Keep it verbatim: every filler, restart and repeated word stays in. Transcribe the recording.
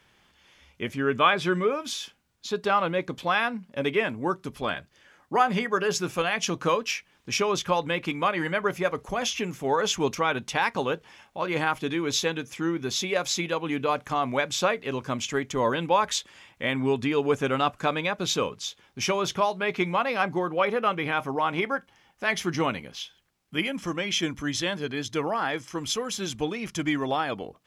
If your advisor moves, sit down and make a plan, and again, work the plan. Ron Hebert is the financial coach. The show is called Making Money. Remember, if you have a question for us, we'll try to tackle it. All you have to do is send it through the C F C W dot com website. It'll come straight to our inbox, and we'll deal with it in upcoming episodes. The show is called Making Money. I'm Gord Whitehead on behalf of Ron Hebert. Thanks for joining us. The information presented is derived from sources believed to be reliable.